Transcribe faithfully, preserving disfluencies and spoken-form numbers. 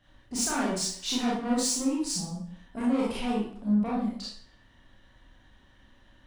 Besides, she had no sleeves on, only a cape and bonnet.